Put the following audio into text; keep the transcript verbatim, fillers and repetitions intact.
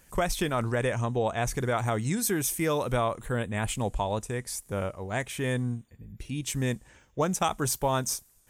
question on Reddit Humble asking about how users feel about current national politics, the election, and impeachment. One top response,